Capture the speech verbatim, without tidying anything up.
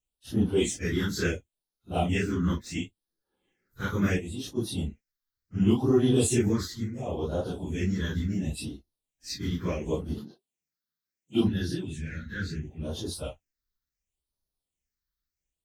sunt o experiență la miezul nopții. Dacă mai reziști puțin, lucrurile se vor schimba odată cu venirea dimineții, spiritual vorbind. Dumnezeu îți garantează lucrul acesta.